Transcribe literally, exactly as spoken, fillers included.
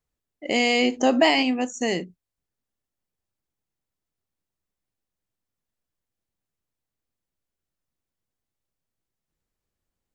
Ei, tô bem, e você?